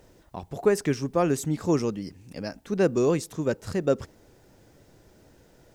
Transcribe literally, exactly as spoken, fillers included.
Alors pourquoi est-ce que je vous parle de ce micro aujourd'hui? Eh bien, tout d'abord, il se trouve à très bas prix.